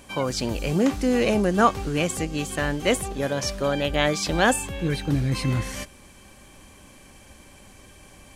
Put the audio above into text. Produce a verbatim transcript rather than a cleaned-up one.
法人 エムツーエム の上杉さんです。よろしくお願いします。よろしくお願いします。